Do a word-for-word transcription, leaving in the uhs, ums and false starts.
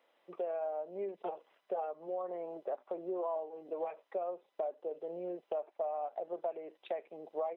the news of the morning for you all in the West Coast, but uh, the news of uh, everybody is checking right